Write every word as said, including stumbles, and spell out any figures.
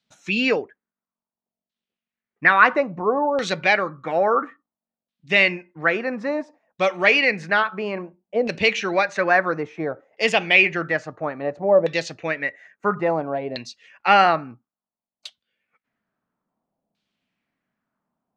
field. Now, I think Brewer's a better guard than Radunz is, but Radunz not being in the picture whatsoever this year is a major disappointment. It's more of a disappointment for Dillon Radunz. Um,